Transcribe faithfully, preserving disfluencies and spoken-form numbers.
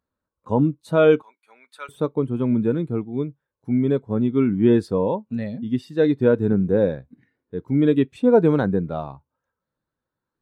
검찰, 경찰 수사권 조정 문제는 결국은 국민의 권익을 위해서 네. 이게 시작이 돼야 되는데 네, 국민에게 피해가 되면 안 된다.